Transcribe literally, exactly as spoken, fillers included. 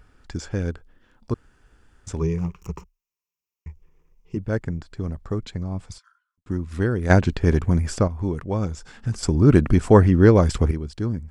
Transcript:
his head, looked easily out of the. He beckoned to an approaching officer, who grew very agitated when he saw who it was, and saluted before he realized what he was doing.